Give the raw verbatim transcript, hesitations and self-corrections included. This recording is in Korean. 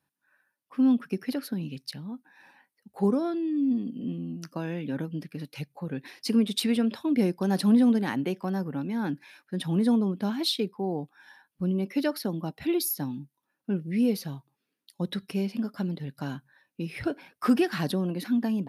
그러면 그게 쾌적성이겠죠. 고런 음 걸 여러분들께서 데코를 지금 이제 집이 좀 텅 비어 있거나 정리정돈이 안 돼 있거나 그러면 우선 정리정돈부터 하시고 본인의 쾌적성과 편리성을 위해서 어떻게 생각하면 될까? 이 효 그게 가져오는 게 상당히